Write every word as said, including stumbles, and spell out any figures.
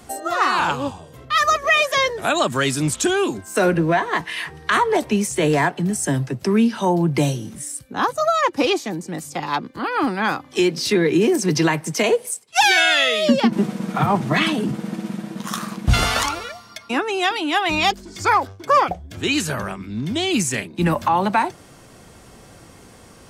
Wow! I love raisins! I love raisins, too. So do I. I let these stay out in the sun for three whole days. That's a lot of patience, Miss Tab. I don't know. It sure is. Would you like to taste? Yay! All right. Yummy, yummy, yummy. It's so good. These are amazing. You know all about